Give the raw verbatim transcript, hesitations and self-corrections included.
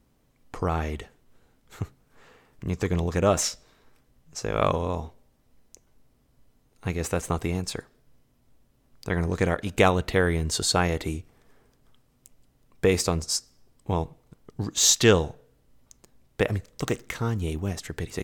Pride. You think they're going to look at us and say, oh, well, I guess that's not the answer. They're going to look at our egalitarian society based on, well, still, I mean, look at Kanye West, for pity's sake.